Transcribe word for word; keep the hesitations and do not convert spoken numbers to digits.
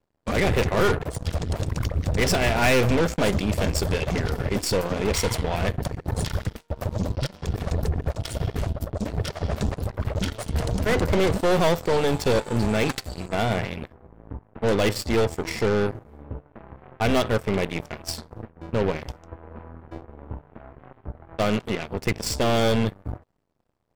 I got hit hard. I guess I, I have nerfed my defense a bit here, right? So I guess that's why. Alright, we're coming at full health going into night nine. More lifesteal for sure. I'm not nerfing my defense. No way. Stun, yeah, we'll take the stun.